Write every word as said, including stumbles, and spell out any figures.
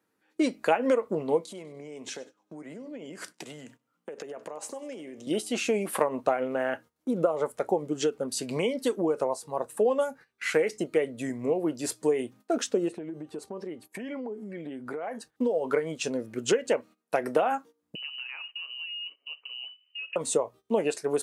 И камер у Nokia меньше, у Realme их три. Это я про основные, ведь есть еще и фронтальная. И даже в таком бюджетном сегменте у этого смартфона шесть и пять дюймовый дисплей. Так что если любите смотреть фильмы или играть, но ограничены в бюджете, тогда... Все. Но если вы